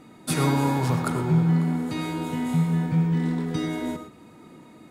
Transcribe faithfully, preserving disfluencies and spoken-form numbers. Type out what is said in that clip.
Все вокруг